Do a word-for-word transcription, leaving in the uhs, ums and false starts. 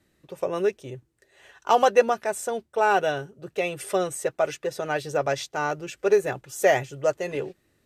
Estou falando aqui. Há uma demarcação clara do que é a infância para os personagens abastados. Por exemplo, Sérgio, do Ateneu.